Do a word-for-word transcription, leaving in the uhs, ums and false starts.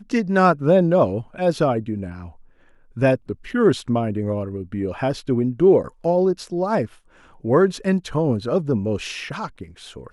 did not then know, as I do now, that the purest-minding automobile has to endure all its life words and tones of the most shocking sort.